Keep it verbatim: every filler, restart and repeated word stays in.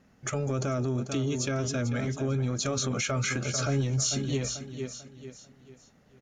中国大陆第一家在美国纽交所上市的餐饮企业。